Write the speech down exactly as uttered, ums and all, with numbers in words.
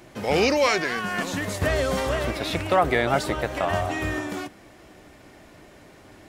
먹으러 와야 되겠네요. 진짜 식도락 여행 할 수 있겠다.